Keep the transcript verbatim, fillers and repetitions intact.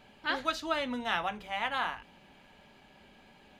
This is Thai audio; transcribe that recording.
กูก็ช่วยมึงอ่ะวันแคสอ่ะ